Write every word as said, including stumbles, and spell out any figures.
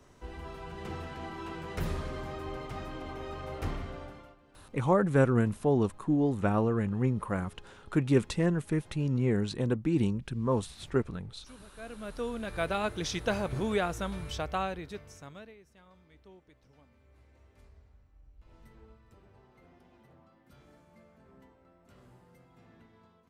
A hard veteran full of cool valor and ringcraft could give ten or fifteen years and a beating to most striplings.